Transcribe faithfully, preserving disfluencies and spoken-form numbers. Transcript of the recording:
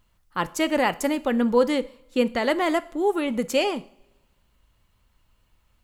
அர்ச்சகர் அர்ச்சனை பண்ணும்போது என் தலை மேல பூ விழுந்துச்சே.